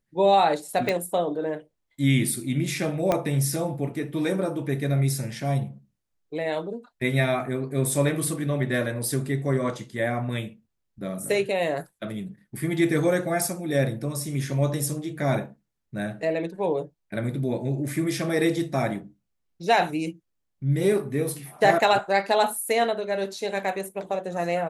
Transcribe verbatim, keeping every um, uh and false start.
Gosto, você tá pensando, né? Isso, e me chamou a atenção porque tu lembra do Pequena Miss Sunshine? Lembro. Tem a, eu, eu só lembro o sobrenome dela, é não sei o que Coyote, que é a mãe da, Sei da, quem é. da menina. O filme de terror é com essa mulher, então assim, me chamou a atenção de cara, né? Ela é muito boa. Ela é muito boa. O, o filme chama Hereditário. Já vi. Meu Deus, que Tem cara. aquela, aquela cena do garotinho com a cabeça pra fora da janela.